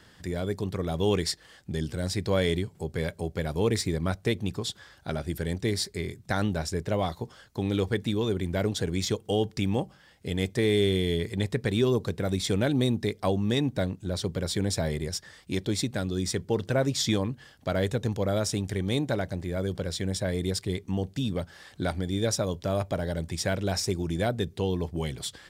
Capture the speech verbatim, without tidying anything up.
cantidad de controladores del tránsito aéreo, oper, operadores y demás técnicos a las diferentes eh, tandas de trabajo con el objetivo de brindar un servicio óptimo en este, en este periodo que tradicionalmente aumentan las operaciones aéreas. Y estoy citando, dice, por tradición, para esta temporada se incrementa la cantidad de operaciones aéreas que motiva las medidas adoptadas para garantizar la seguridad de todos los vuelos.